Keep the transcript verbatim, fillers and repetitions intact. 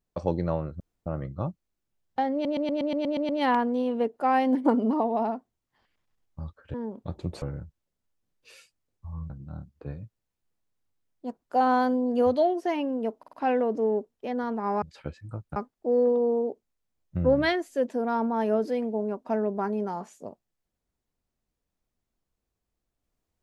거기 나오는 사람인가? 아니, 아니, 아니, 아니, 아니, 아니, 아니, 외과에는 안 나와. 아, 그래? 응. 아, 좀 덜. 아, 안 나는데. 약간 여동생 역할로도 꽤나 잘 생각, 나왔고, 음, 로맨스 드라마 여주인공 역할로 많이 나왔어.